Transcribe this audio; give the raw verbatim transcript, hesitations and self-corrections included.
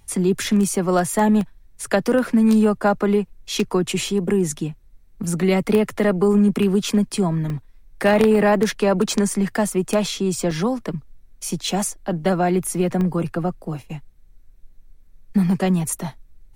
слипшимися волосами, с которых на нее капали щекочущие брызги. Взгляд ректора был непривычно темным. Карие радужки, обычно слегка светящиеся желтым, сейчас отдавали цветом горького кофе. «Ну, наконец-то!»